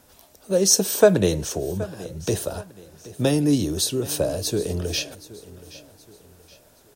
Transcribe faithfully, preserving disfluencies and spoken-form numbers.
There is a feminine form, Biffa, mainly used to refer to English.